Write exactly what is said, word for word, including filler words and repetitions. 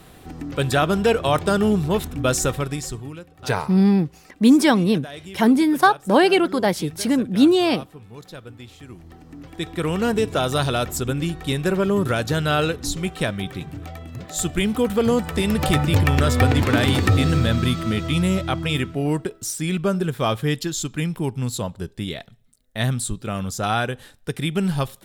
ਪੰਜਾਬ ਅੰਦਰ ਔਰਤਾਂ ਨੂੰ ਮੁਫਤ ਬੱਸ ਸਫ਼ਰ ਦੀ ਸਹੂਲਤ. 자, 음, 민지영님, 변진섭 너에게로 또다시 지금 미니에 ਤੇ ਕਰੋਨਾ ਦੇ ਤਾਜ਼ਾ ਹਾਲਾਤ ਸੰਬੰਧੀ ਕੇਂਦਰ ਵੱਲੋਂ ਰਾਜਾਂ ਨਾਲ ਸਮੀਖਿਆ ਮੀਟਿੰਗ. ਸੁਪਰੀਮ ਕੋਰਟ ਵੱਲੋਂ ਤਿੰਨ ਖੇਤੀ ਕਾਨੂੰਨਾਂ ਸੰਬੰਧੀ ਬਣਾਈ ਤਿੰਨ ਮੈਂਬਰੀ ਕਮੇਟੀ ਨੇ ਆਪਣੀ ਰਿਪੋਰਟ ਸੀਲਬੰਦ ਲਿਫਾਫੇ 'ਚ ਸੁਪਰੀਮ ਕੋਰਟ ਨੂੰ ਸੌਂਪ ਦਿੱਤੀ ਹੈ. ਅਹਿਮ ਸੂਤਰਾਂ ਅਨੁਸਾਰ ਤਕਰੀਬਨ ਹਫ਼ਤੇ